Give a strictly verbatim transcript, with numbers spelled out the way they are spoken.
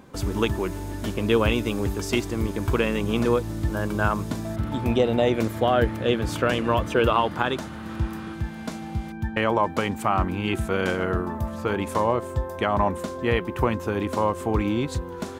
With liquid, you can do anything with the system, you can put anything into it, and then um, you can get an even flow, even stream right through the whole paddock. Well, I've been farming here for thirty-five, going on, yeah, between thirty-five, forty years.